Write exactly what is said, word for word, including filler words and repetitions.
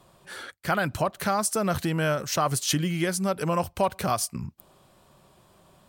Kann ein Podcaster, nachdem er scharfes Chili gegessen hat, immer noch podcasten?